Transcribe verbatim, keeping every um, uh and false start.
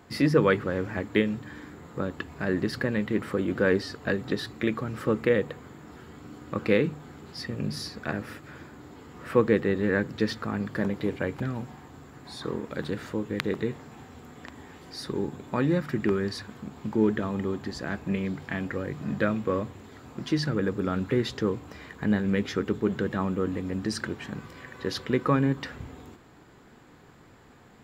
This is the Wi-Fi I've hacked in, but I'll disconnect it for you guys. I'll just click on forget. Okay, since I've forgetted it, I just can't connect it right now, so I just forgetted it. So all you have to do is go download this app named Android Dumper, which is available on Play Store, and I'll make sure to put the download link in description. Just click on it.